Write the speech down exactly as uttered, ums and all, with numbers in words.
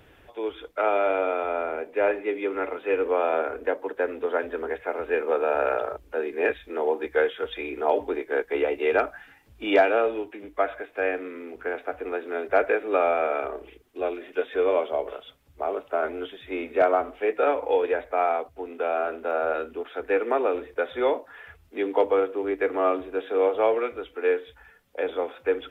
Uh, ja hi havia una reserva, ja portem dos anys amb aquesta reserva de, de diners, no vol dir que això sigui nou, vull dir que, que ja hi era, i ara l'últim pas que, estem, que està fent la Generalitat és la, la licitació de les obres. Val? Està, no sé si ja l'han feta o ja està a punt de, de dur-se a terme la licitació, i un cop es dugui a terme la licitació de les obres, després és els temps